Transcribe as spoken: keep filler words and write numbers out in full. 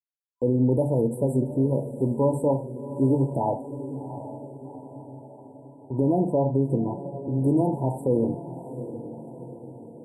المدافع يتخاذل فيها بالباصة يجيب التعادل. جنان في أرضية الملعب، جنان حرفيا.